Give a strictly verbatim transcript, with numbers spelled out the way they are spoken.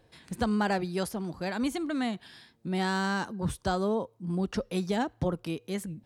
esta maravillosa mujer. A mí siempre me, me ha gustado mucho ella porque es